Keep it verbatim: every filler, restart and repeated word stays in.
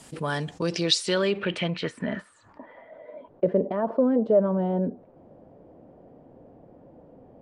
one with your silly pretentiousness. If an affluent gentleman